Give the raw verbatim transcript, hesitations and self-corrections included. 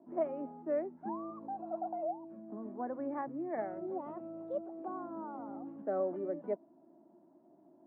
Pacer. What do we have here? We have skip ball. So we were gift.